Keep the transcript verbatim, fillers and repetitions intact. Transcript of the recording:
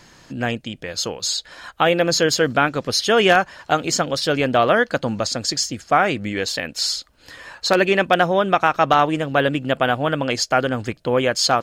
ninety pesos. Ayon naman sa Reserve Bank of Australia, ang isang Australian dollar katumbas ng sixty-five U S cents. Sa lagay ng panahon, makakabawi ng malamig na panahon ng mga estado ng Victoria at South